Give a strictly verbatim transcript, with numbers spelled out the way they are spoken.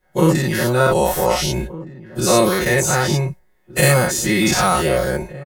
und die Kinder forschen besondere Kennzeichen der Vegetarier.